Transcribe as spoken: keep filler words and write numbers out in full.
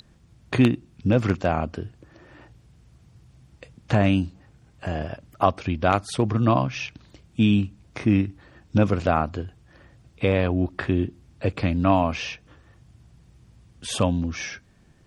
que, na verdade, tem uh, autoridade sobre nós e que, na verdade, é o que a quem nós somos